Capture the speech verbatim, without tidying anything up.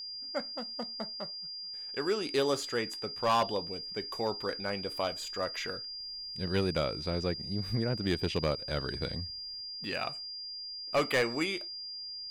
It really illustrates the problem with the corporate nine to five structure. It really does. I was like, you, you don't have to be official about everything. Yeah. Okay, we